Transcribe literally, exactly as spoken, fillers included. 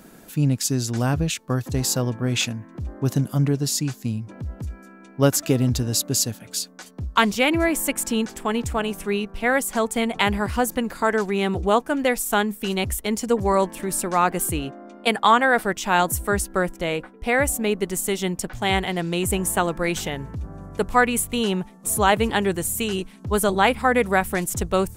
Phoenix's lavish birthday celebration with an under-the-sea theme. Let's get into the specifics. On January sixteenth, twenty twenty-three, Paris Hilton and her husband Carter Reum welcomed their son Phoenix into the world through surrogacy. In honor of her child's first birthday, Paris made the decision to plan an amazing celebration. The party's theme, Sliving Under the Sea, was a lighthearted reference to both